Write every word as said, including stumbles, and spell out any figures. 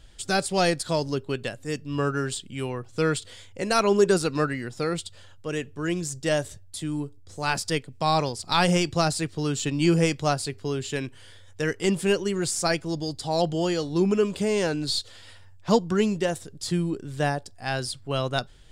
So that's why it's called Liquid Death. It murders your thirst. And not only does it murder your thirst, but it brings death to plastic bottles. I hate plastic pollution. You hate plastic pollution. Their infinitely recyclable tall boy aluminum cans help bring death to that as well. That